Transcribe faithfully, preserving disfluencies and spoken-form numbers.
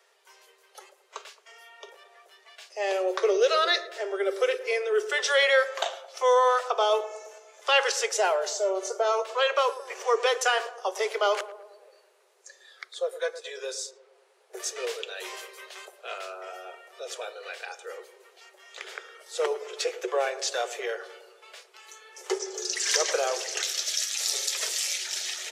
And we'll put a lid on it, and we're going to put it in the refrigerator for about five or six hours. So it's about, right about before bedtime, I'll take him out. So I forgot to do this. It's the middle of the night. Uh, that's why I'm in my bathrobe. So to take the brine stuff here, dump it out.